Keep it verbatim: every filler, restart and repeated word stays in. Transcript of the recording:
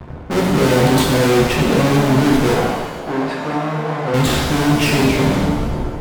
Married to Anne Weaver with five children.